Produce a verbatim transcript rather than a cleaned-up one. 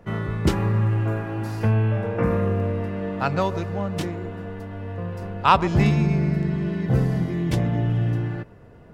I know that one day I'll be leaving